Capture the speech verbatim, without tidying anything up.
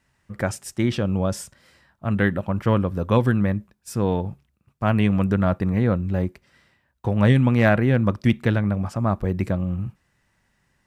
broadcast station was under the control of the government. So, paano yung mundo natin ngayon? Like, kung ngayon mangyari yun, mag-tweet ka lang ng masama, pwede kang